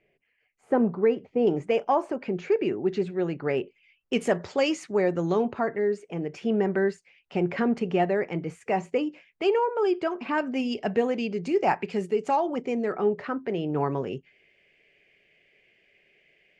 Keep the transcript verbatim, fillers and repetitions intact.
some great things. They also contribute, which is really great. It's a place where the loan partners and the team members can come together and discuss. They, they normally don't have the ability to do that because it's all within their own company normally.